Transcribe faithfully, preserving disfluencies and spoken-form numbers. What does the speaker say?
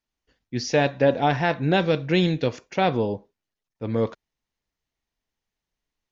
You said that I had never dreamed of travel, the Merc